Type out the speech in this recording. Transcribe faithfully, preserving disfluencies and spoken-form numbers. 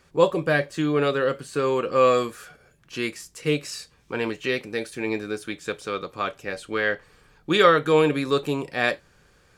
Welcome back to another episode of Jake's Takes. My name is Jake, and thanks for tuning into this week's episode of the podcast, where we are going to be looking at